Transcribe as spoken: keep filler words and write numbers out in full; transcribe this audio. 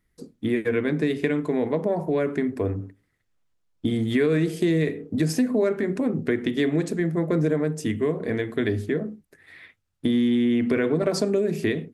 y de repente dijeron como, vamos a jugar ping-pong. Y yo dije, yo sé jugar ping-pong, practiqué mucho ping-pong cuando era más chico en el colegio y por alguna razón lo dejé.